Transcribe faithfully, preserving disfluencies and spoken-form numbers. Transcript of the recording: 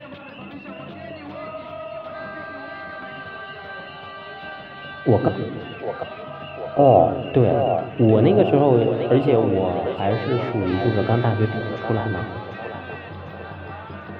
我刚，哦，对，我那个时候，而且我还是属于就是刚大学毕业出来嘛。